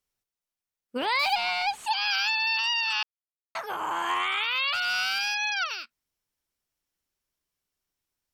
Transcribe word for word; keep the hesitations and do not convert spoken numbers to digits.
うるせー！